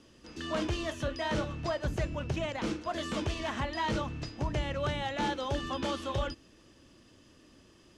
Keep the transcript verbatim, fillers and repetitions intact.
Buen día, soldado, puedo ser cualquiera, por eso miras al lado, un héroe al lado, un famoso golpe.